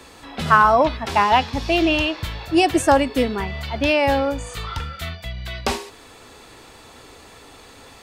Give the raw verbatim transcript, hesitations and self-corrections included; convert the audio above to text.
Hau, hakarak hatene. E episódio tirmai. Adeus.